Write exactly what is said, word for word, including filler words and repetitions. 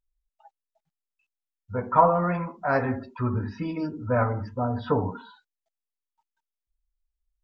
The coloring added to the seal varies by source.